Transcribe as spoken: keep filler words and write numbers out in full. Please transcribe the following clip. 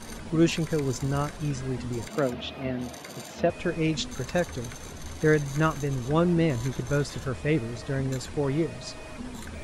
Urushinka was not easily to be approached, and, except her aged protector, there had not been one man who could boast of her favors during those four years.